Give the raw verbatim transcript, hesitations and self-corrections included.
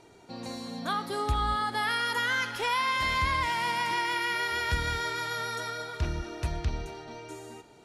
I'll do all that I can.